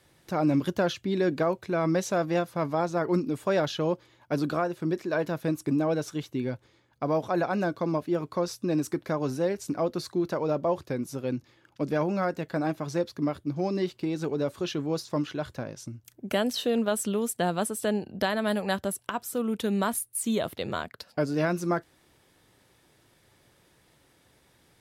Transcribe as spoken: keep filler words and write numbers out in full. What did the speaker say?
unter anderem Ritterspiele, Gaukler, Messerwerfer, Wahrsager und eine Feuershow. Also gerade für Mittelalterfans genau das Richtige. Aber auch alle anderen kommen auf ihre Kosten, denn es gibt Karussells, einen Autoscooter oder Bauchtänzerin. Und wer Hunger hat, der kann einfach selbstgemachten Honig, Käse oder frische Wurst vom Schlachter essen. Ganz schön was los da. Was ist denn deiner Meinung nach das absolute Must-See auf dem Markt? Also der Hansemarkt